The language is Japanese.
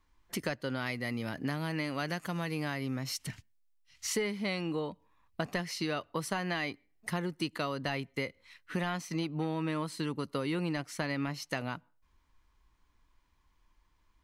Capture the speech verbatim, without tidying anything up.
ティカとの間には長年わだかまりがありました。政変後、私は幼いカルティカを抱いてフランスに亡命をすることを余儀なくされましたが、